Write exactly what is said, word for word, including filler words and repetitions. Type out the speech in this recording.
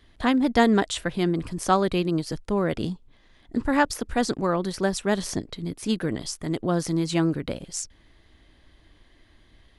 Time had done much for him in consolidating his authority, and perhaps the present world is less reticent in its eagerness than it was in his younger days.